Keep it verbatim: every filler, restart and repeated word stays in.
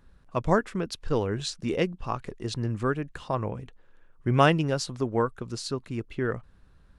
Apart from its pillars, the egg pocket is an inverted conoid, reminding us of the work of the Silky Epeira.